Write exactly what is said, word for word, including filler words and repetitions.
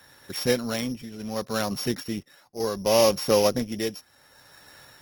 percent range, usually more up around sixty or above. So I think he did